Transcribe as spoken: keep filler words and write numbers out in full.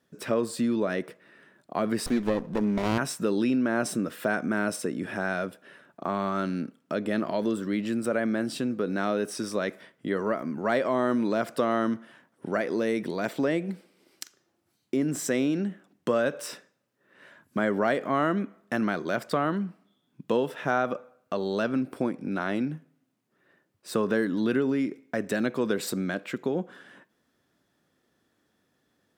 It tells you, like, obviously the, the mass, the lean mass and the fat mass that you have on, again, all those regions that I mentioned. But now this is like your right arm, left arm, right leg, left leg. Insane. But my right arm and my left arm both have eleven point nine. So they're literally identical. They're symmetrical.